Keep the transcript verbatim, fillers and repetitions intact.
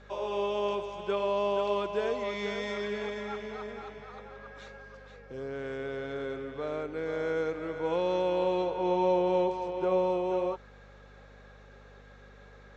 افتاده اربن اربا